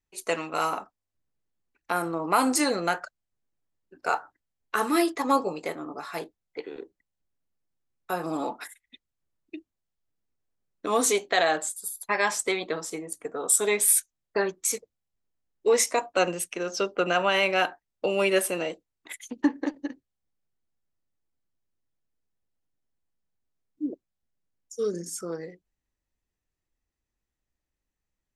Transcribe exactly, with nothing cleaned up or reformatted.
きたのが、あの、まんじゅうの中、なんか甘い卵みたいなのが入ってる食べ物。もし行ったら、ちょっと探してみてほしいんですけど、それが一番美味しかったんですけど、ちょっと名前が思い出せない。そうです、そうです。